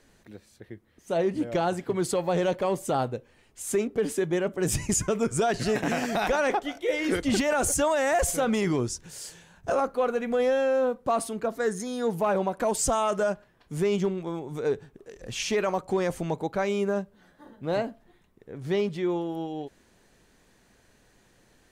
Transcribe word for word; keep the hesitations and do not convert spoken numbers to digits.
Saiu de Meu. casa e começou a varrer a calçada, sem perceber a presença dos agentes. Cara, que que é isso? Que geração é essa, amigos? Ela acorda de manhã, passa um cafezinho, vai uma calçada, vende um... um cheira maconha, fuma cocaína, né? Vende o...